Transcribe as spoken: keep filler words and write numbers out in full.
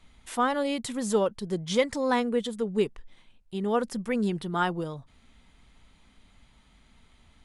finally to resort to the gentle language of the whip in order to bring him to my will.